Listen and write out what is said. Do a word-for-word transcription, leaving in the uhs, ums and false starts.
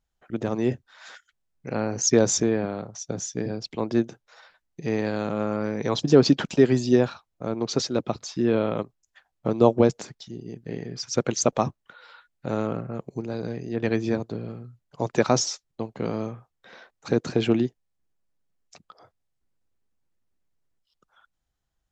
le dernier. Euh, c'est assez, euh, c'est assez euh, splendide. Et, euh, et ensuite, il y a aussi toutes les rizières. Euh, donc ça, c'est la partie euh, euh, nord-ouest qui est- ça s'appelle Sapa, euh, où là, il y a les rizières de, en terrasse, donc euh, très très joli.